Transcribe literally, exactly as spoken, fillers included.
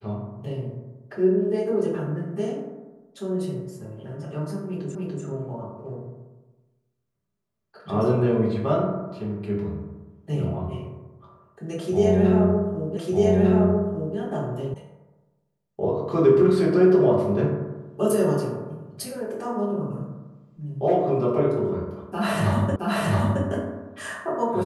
네. 근데도 이제 봤는데 저는 재밌어요. 영상, 영상미도 미도 좋은 것 같고. 그래서 아는 내용이지만 재밌게 본 네, 영화. 네. 근데 기대를 어, 하고 보면 기대를 어, 하고 보면 안 될 때. 어, 그 넷플릭스에 떠 있던 것 같은데? 맞아요, 맞아요. 최근에 떴다고 하더라고요. 음. 어, 그럼 나 빨리 보러 가야겠다. 아, 한번